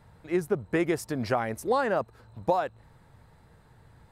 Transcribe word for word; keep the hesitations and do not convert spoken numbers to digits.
is the biggest in Giants lineup, but